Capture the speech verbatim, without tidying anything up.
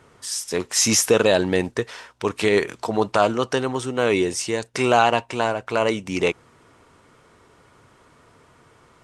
¿Esto existe realmente? Porque como tal no tenemos una evidencia clara, clara, clara y directa.